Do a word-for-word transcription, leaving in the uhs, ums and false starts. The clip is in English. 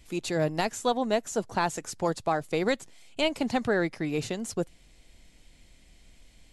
feature a next-level mix of classic sports bar favorites and contemporary creations with